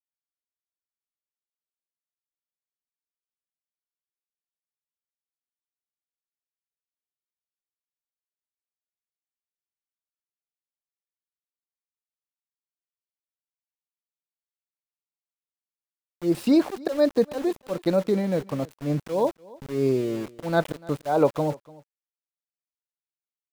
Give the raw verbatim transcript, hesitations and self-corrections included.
Eh, sí, justamente, tal vez porque no tienen el conocimiento de una red social o cómo